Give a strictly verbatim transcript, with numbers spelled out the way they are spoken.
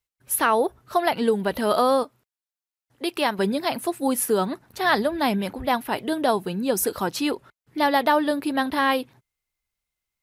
sáu. Không lạnh lùng và thờ ơ. Đi kèm với những hạnh phúc vui sướng, chắc hẳn lúc này mẹ cũng đang phải đương đầu với nhiều sự khó chịu. Nào là đau lưng khi mang thai,